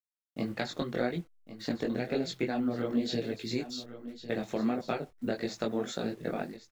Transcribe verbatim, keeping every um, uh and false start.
En cas contrari, s'entendrà que l'aspirant no reuneix els requisits per a formar part d'aquesta borsa de treball.